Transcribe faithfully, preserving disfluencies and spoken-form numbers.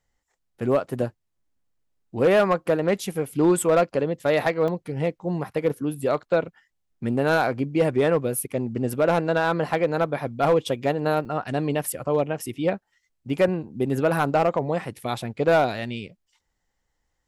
في الوقت ده، وهي ما اتكلمتش في فلوس ولا اتكلمت في اي حاجه، وهي ممكن هي تكون محتاجه الفلوس دي اكتر من ان انا اجيب بيها بيانو، بس كان بالنسبه لها ان انا اعمل حاجه ان انا بحبها وتشجعني ان انا انمي نفسي اطور نفسي فيها. دي كان بالنسبه لها عندها رقم واحد. فعشان كده يعني